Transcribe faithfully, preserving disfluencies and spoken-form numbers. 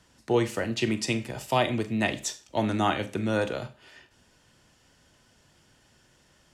boyfriend, Jimmy Tinker, fighting with Nate on the night of the murder.